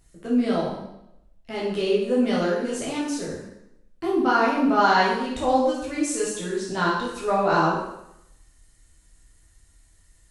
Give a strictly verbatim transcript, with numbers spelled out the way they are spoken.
the mill, and gave the miller his answer. And by and by he told the three sisters not to throw out